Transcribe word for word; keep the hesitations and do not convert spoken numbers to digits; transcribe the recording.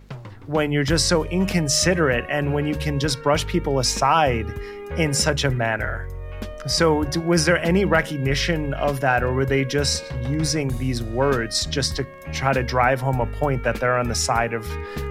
when you're just so inconsiderate and when you can just brush people aside in such a manner. So was there any recognition of that, or were they just using these words just to try to drive home a point that they're on the side of